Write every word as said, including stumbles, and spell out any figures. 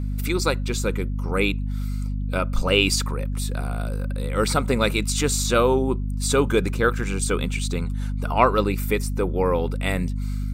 It feels like just like a great uh, play script uh, or something. Like it's just so so good. The characters are so interesting. The art really fits the world, and